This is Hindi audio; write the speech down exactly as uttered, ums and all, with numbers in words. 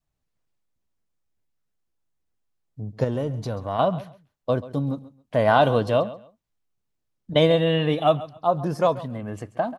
गलत जवाब। और तुम तैयार हो जाओ। नहीं नहीं नहीं नहीं नहीं, अब अब दूसरा ऑप्शन नहीं मिल सकता।